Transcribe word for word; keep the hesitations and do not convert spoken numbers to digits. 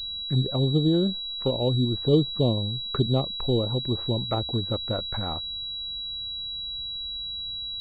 and Elzevir, for all he was so strong, could not pull a helpless lump backwards up that path.